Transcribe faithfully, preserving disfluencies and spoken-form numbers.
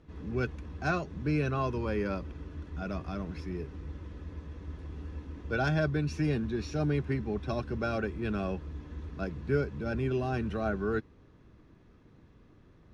without being all the way up, I don't I don't see it. But I have been seeing just so many people talk about it, you know, like, do it, do I need a line driver?